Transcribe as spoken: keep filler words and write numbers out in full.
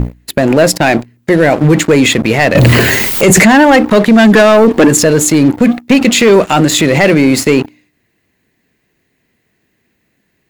spend less time figuring out which way you should be headed. It's kind of like Pokemon Go, but instead of seeing Pikachu on the street ahead of you, you see